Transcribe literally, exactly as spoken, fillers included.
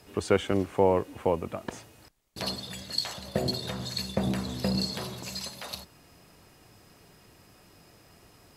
procession for, for the dance.